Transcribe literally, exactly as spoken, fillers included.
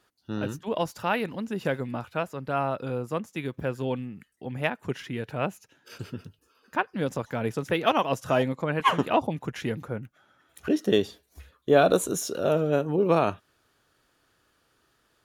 Mhm. Als du Australien unsicher gemacht hast und da äh, sonstige Personen umherkutschiert hast, kannten wir uns doch gar nicht. Sonst wäre ich auch nach Australien gekommen und hätte mich auch umkutschieren können. Richtig. Ja, das ist äh, wohl wahr.